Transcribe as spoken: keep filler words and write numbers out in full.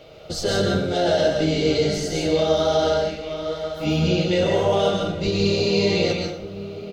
سمى بالسواك فيه من ربي